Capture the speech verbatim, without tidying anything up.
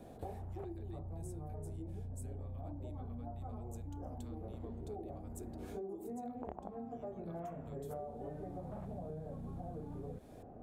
ja, Erlebnisse, wenn Sie selber Arbeitnehmer, Arbeitnehmerin sind, Unternehmer, Unternehmerin sind. Rufen Sie an unter null acht hundert.